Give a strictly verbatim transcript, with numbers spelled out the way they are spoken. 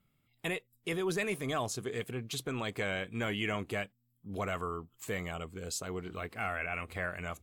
And it, if it was anything else, if it, if it had just been like a, no, you don't get whatever thing out of this, I would like, all right, I don't care enough.